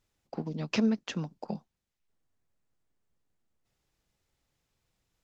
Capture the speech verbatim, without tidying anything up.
그군요. 캔맥주 먹고.